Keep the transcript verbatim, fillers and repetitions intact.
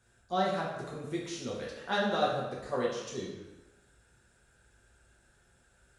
I had the conviction of it, and I had the courage too.